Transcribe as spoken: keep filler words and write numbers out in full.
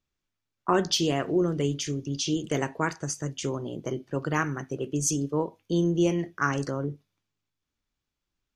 Oggi è uno dei giudici della quarta stagione del programma televisivo Indian Idol.